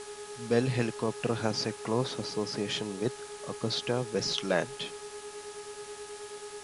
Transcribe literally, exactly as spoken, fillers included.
Bell Helicopter has a close association with AgustaWestland.